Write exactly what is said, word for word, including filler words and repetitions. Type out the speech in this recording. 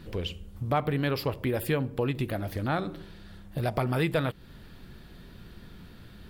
Pues va primero su aspiración política nacional, en la palmadita en la...